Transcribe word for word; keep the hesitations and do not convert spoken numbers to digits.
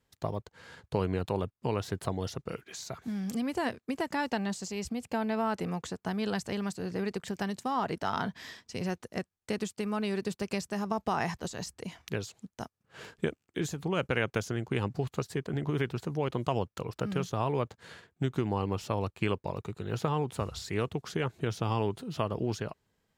vastaavat toimijat ole, ole sit samoissa pöydissä. Mm, niin mitä, mitä käytännössä siis, mitkä on ne vaatimukset tai millaista ilmastotyötä yrityksiltä nyt vaaditaan? Siis että et tietysti moni yritys tekee sitä ihan vapaaehtoisesti, yes. mutta... Ja se tulee periaatteessa niin kuin ihan puhtaasti siitä niin kuin yritysten voiton tavoittelusta, että mm. jos sä haluat nykymaailmassa olla kilpailukykyinen, jos sä haluat saada sijoituksia, jos sä haluat saada uusia